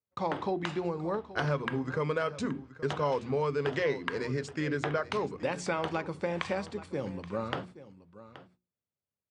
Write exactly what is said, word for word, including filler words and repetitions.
called Kobe Doing Work. I have a movie coming out too. It's called More Than a Game, and it hits theaters in October. That sounds like a fantastic film, LeBron.